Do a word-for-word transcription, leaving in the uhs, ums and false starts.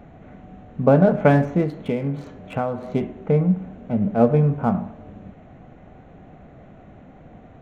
Bernard Francis James, Chau Sik Ting, and Alvin Pang.